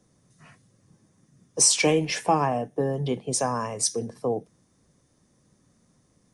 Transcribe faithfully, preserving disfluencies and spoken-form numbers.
A strange fire burned in his eyes when Thorpe